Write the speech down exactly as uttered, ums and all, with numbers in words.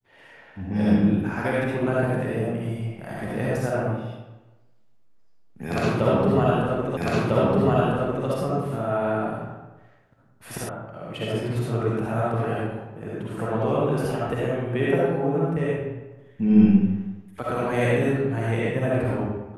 مهم. الحاجات دي كلها كانت ايام ايه يعني، كانت ايام ثانوي. انا كنت برضه مع انا كنت برضه مع الانترنت اصلا. ف في سنة مش عايزين توصلوا للامتحانات بتاعتكم، انتوا في رمضان تصحى امتحان من بيتك وتنام تاني. مم. فكانوا مهيئين مهيئين لنا الجو.